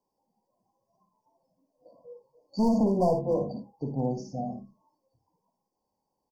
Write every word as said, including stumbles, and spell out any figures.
Can't bring my book, the boy said.